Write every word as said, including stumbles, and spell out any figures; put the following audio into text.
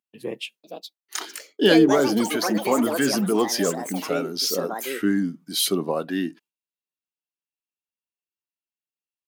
veg. Yeah, you raise an interesting point, the visibility of the containers uh, through this sort of idea.